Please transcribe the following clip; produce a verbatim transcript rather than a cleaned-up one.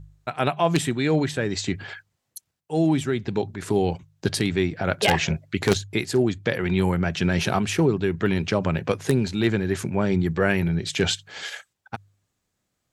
and obviously we always say this to you, always read the book before the T V adaptation, yeah. because it's always better in your imagination. I'm sure he'll do a brilliant job on it, but things live in a different way in your brain, and it's just